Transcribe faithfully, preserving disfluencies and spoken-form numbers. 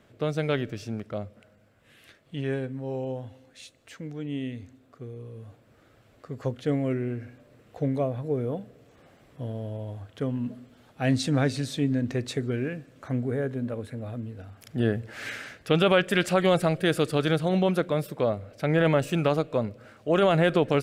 어떤 생각이 드십니까? 예, 뭐 충분히 그, 그 걱정을 공감하고요. 어, 좀 안심하실 수 있는 대책을 강구해야 된다고 생각합니다. 예, 전자발찌를 착용한 상태에서 저지른 성범죄 건수가 작년에만 오십오 건, 올해만 해도 벌써